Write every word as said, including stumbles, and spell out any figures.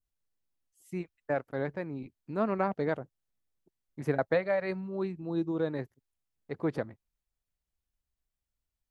Similar, pero esta ni... No, no la vas a pegar. Y si la pega, eres muy, muy duro en esto. Escúchame.